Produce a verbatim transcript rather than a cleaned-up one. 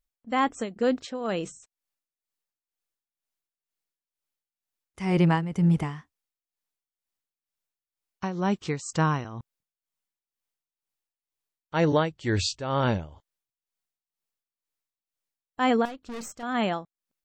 That's a good choice. 스타일이 마음에 듭니다. I like your style. I like your style. I like your style.